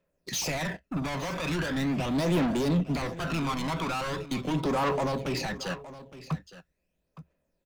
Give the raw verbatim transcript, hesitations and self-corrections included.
Cert, del deteriorament del medi ambient, del patrimoni natural i cultural o del paisatge.